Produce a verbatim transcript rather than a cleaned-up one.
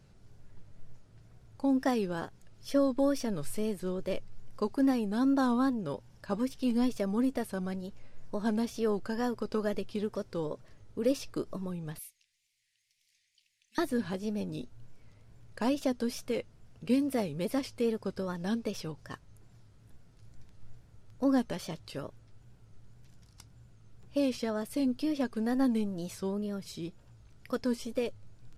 今回は消防車の製造で国内ナンバーワンの株式会社森田様にお話を伺うことができることを嬉しく思います。まずはじめに、会社として現在目指していることは何でしょうか。尾形社長。弊社はせんきゅうひゃくななねんに創業し、今年で